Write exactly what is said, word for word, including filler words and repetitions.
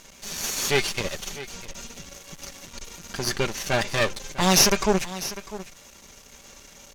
Dickhead. Because he's got a fat head. Oh, I should have called it. I should have called it.